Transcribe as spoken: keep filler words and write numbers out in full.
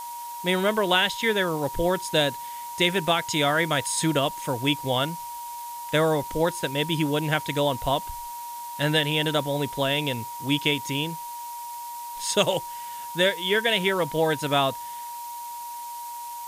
I mean, remember last year there were reports that David Bakhtiari might suit up for week one? There were reports that maybe he wouldn't have to go on P U P, and then he ended up only playing in week eighteen. So there, you're going to hear reports about